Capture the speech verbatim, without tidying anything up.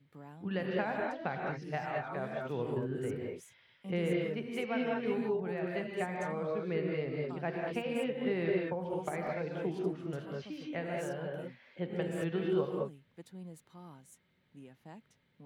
Ulla Törns faktisk er afskaffet store bededag. Øh, det, det var noget lidt upopulært dengang også, men øh, de radikale øh, foreslog faktisk i to tusind og ti allerede, at man flyttede store bededag.